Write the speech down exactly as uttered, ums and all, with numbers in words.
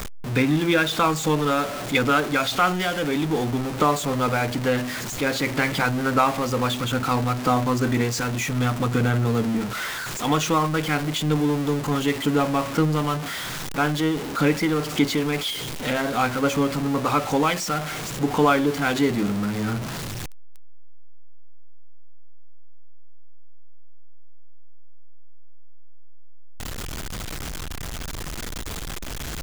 belirli bir yaştan sonra ya da yaştan ziyade belli bir olgunluktan sonra belki de gerçekten kendine daha fazla baş başa kalmak, daha fazla bireysel düşünme yapmak önemli olabiliyor. Ama şu anda kendi içinde bulunduğum konjektürden baktığım zaman bence kaliteli vakit geçirmek eğer arkadaş ortamında daha kolaysa bu kolaylığı tercih ediyorum ben ya.